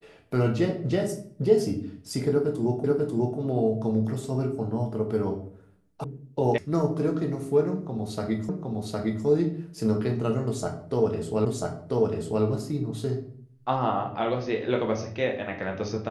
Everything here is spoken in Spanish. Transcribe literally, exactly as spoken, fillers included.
Pero Je- Jess- Jessie, sí creo que tuvo, creo que tuvo como, como un crossover con otro, pero... O, no, creo que no fueron como Zack y, como Zack y Cody, sino que entraron los actores o a los actores o algo así, no sé. Ajá, algo así. Lo que pasa es que en aquel entonces